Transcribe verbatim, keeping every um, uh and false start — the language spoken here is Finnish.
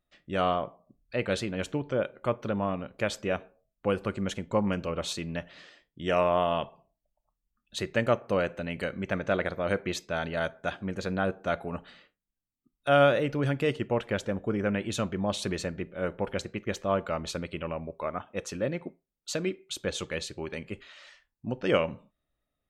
Ja ei kai siinä, jos tuutte katselemaan kästiä, voitte toki myöskin kommentoida sinne, ja sitten katsoa, että niinkö, mitä me tällä kertaa höpistään, ja että miltä se näyttää, kun ää, ei tule ihan keikki-podcastia, mutta kuitenkin tämmöinen isompi, massiivisempi ää, podcasti pitkästä aikaa, missä mekin ollaan mukana. Et silleen niinku semi-spessukeissi kuitenkin. Mutta joo,